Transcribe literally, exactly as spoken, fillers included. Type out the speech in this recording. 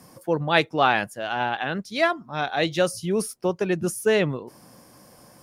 for my clients. Uh, and yeah, I, I just use totally the same.